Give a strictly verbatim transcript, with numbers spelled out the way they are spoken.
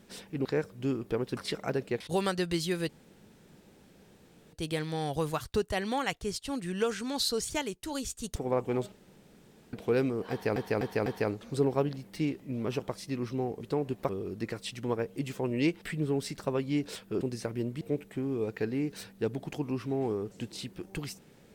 et donc de permettre le tir à Dunkerque. Romain de Bézieux veut également revoir totalement la question du logement social et touristique. Pour avoir la gouvernance, un problème interne, interne, interne, interne. Nous allons réhabiliter une majeure partie des logements habitants de part euh, des quartiers du Beaumarais et du Fort-Nulé. Puis nous allons aussi travailler euh, dans des Airbnb. On compte qu'à Calais, il y a beaucoup trop de logements euh, de type touristique.